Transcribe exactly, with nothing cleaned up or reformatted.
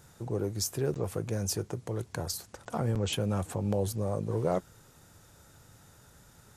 го регистрират в Агенцията по лекарствата. Там имаше една фамозна друга